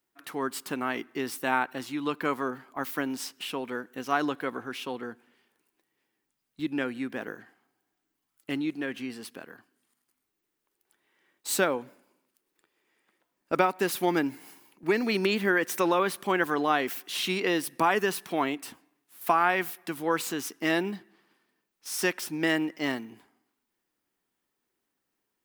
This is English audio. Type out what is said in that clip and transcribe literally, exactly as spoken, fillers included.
towards tonight is that as you look over our friend's shoulder, as I look over her shoulder, you'd know you better, and you'd know Jesus better. So, about this woman, when we meet her, it's the lowest point of her life. She is, by this point, five divorces in, six men in.